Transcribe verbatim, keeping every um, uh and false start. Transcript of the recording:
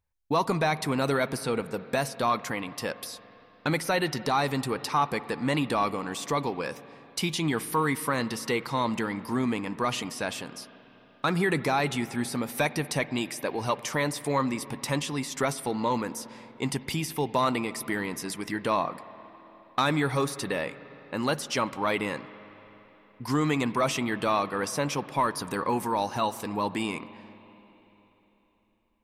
Welcome back to another episode of the Best Dog Training Tips. I'm excited to dive into a topic that many dog owners struggle with, teaching your furry friend to stay calm during grooming and brushing sessions. I'm here to guide you through some effective techniques that will help transform these potentially stressful moments into peaceful bonding experiences with your dog. I'm your host today, and let's jump right in. Grooming and brushing your dog are essential parts of their overall health and well-being.